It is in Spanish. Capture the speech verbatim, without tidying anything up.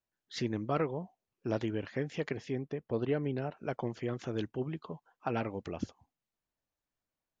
Sin embargo, la divergencia creciente podría minar la confianza del público a largo plazo.